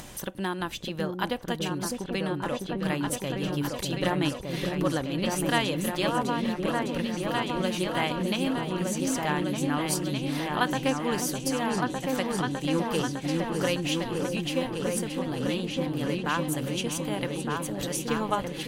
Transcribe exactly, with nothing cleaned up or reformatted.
srpna navštívil adaptační skupinu pro ukrajinské děti v Příbrami. Podle ministra je vzdělávání pro uprchlíky důležité nejen kvůli získání znalostí, ale také kvůli sociální efektu výuky. Ukrajinští rodiče by se podle něj neměli bát se v České republice přestěhovat